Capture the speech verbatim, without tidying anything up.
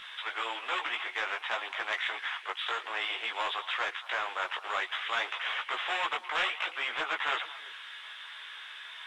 ago, nobody could get a telling connection, but certainly he was a threat down that right flank. Before the break, the visitors